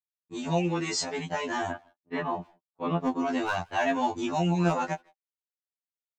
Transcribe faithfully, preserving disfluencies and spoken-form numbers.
日本語で喋りたいな。でも、このところでは誰も日本語がわかっ